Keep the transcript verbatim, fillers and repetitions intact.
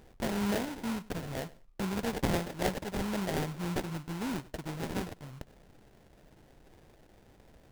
The man who there alluded in an lesson on the man whom he believed to be her husband.